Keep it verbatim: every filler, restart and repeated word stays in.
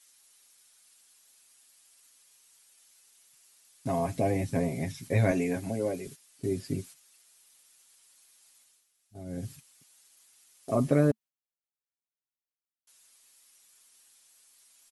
No, está bien, está bien, es, es válido, es muy válido. Sí, sí. A ver. Otra